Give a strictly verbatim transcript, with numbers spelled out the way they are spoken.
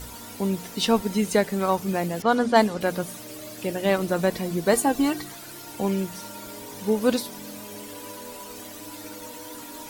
Und ich hoffe, dieses Jahr können wir auch mehr in der Sonne sein oder dass generell unser Wetter hier besser wird. Und wo würdest